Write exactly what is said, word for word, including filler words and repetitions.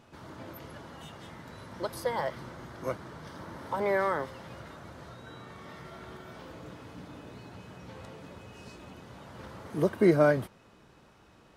What's that? What? On your arm. Look behind.